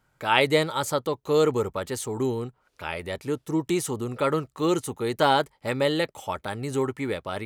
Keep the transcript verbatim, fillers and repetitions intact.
कायद्यान आसा तो कर भरपाचें सोडून कायद्यांतल्यो त्रुटी सोदून काडून कर चुकयतात हे मेल्ले खोटांनी जोडपी वेपारी.